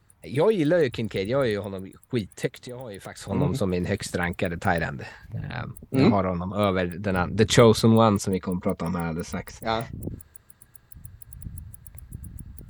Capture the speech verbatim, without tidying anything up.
Jag gillar ju Kincaid. Jag är ju honom skithögt. Jag har ju faktiskt honom mm. som min högst rankade tight end. Mm. Jag har honom över den här, The Chosen One som vi kommer att prata om här alldeles strax. Ja.